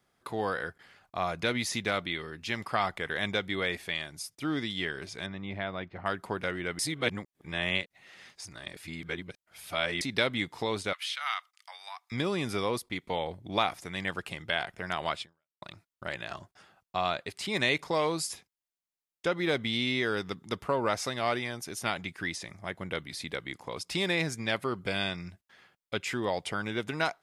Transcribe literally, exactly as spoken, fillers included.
or uh, W C W or Jim Crockett or N W A fans through the years, and then you had like the hardcore W W C, but C W closed up shop. A lot, millions of those people left, and they never came back. They're not watching wrestling right now. Uh, if T N A closed, W W E or the, the pro wrestling audience, it's not decreasing like when W C W closed. T N A has never been a true alternative. They're not